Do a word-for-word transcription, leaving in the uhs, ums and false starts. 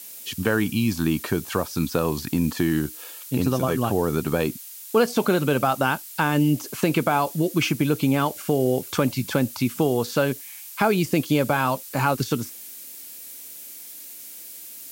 very easily could thrust themselves into, into, into the, the core of the debate. Well, let's talk a little bit about that and think about what we should be looking out for twenty twenty-four. So how are you thinking about how the sort of